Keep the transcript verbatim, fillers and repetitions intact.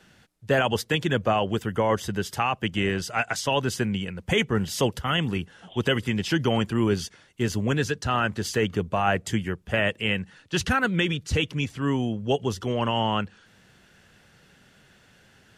that I was thinking about with regards to this topic is I, I saw this in the in the paper, and it's so timely with everything that you're going through is is when is it time to say goodbye to your pet? And just kind of maybe take me through what was going on